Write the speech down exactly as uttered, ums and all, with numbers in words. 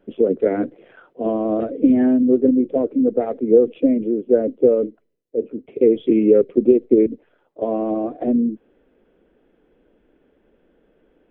things like that. Uh, and we're going to be talking about the earth changes that uh, Edward Casey uh, predicted, uh, and